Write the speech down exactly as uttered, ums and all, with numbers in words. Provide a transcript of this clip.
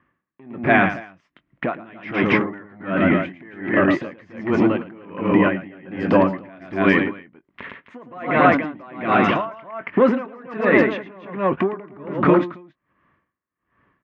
in the past got Nitro very sick. He wouldn't let go of the idea that his dog passed away. But by God, by God, wasn't it work today? Checking out Florida Gulf Coast